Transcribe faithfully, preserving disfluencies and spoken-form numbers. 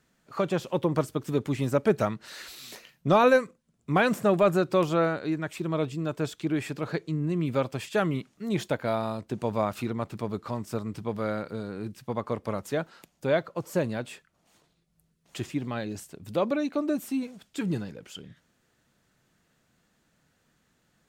chociaż o tą perspektywę później zapytam. No ale mając na uwadze to, że jednak firma rodzinna też kieruje się trochę innymi wartościami niż taka typowa firma, typowy koncern, typowe, typowa korporacja, to jak oceniać, czy firma jest w dobrej kondycji, czy w nie najlepszej?